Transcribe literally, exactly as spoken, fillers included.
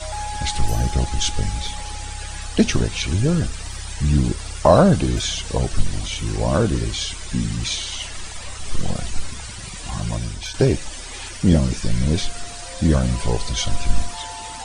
is the wide open space that you actually are. You are this openness, you are this peace, or harmonious state. The only thing is, we are involved in something else.